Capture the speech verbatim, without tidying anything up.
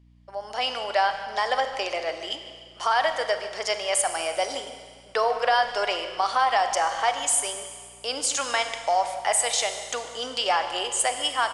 ಒಂಬೈನೂರ ನಲವತ್ತೇಳರಲ್ಲಿ ಭಾರತದ ವಿಭಜನೆಯ ಸಮಯದಲ್ಲಿ ಡೋಗ್ರಾ ದೊರೆ ಮಹಾರಾಜ ಹರಿ ಸಿಂಗ್ ಇನ್ಸ್ಟ್ರುಮೆಂಟ್ ಆಫ್ ಅಸೆಷನ್ ಟು ಇಂಡಿಯಾಗೆ ಸಹಿ ಹಾಕಿ